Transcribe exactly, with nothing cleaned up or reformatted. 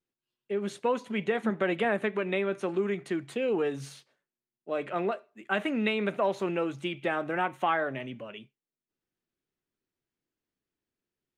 it was supposed to be different, but again, I think what Nemeth's alluding to too is like, unless I think Nemeth also knows deep down they're not firing anybody.